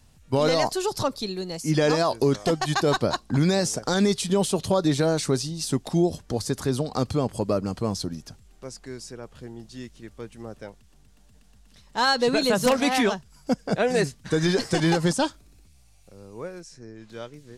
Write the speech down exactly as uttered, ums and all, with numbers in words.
Bon, il alors, a l'air toujours tranquille, Lounès. Il a non l'air au top du top. Lounès, un étudiant sur trois déjà a choisi ce cours pour cette raison un peu improbable, un peu insolite. Parce que c'est l'après-midi et qu'il n'est pas du matin. Ah bah oui, pas, les ça horaires. Sent le vécu. Hein. Ah, Lounès. T'as déjà, t'as déjà fait ça? euh, Ouais, c'est déjà arrivé.